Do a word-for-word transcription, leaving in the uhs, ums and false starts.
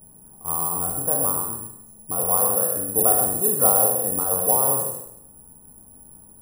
Um, now keep that in mind, my y direction. Go back on the div drive, and my y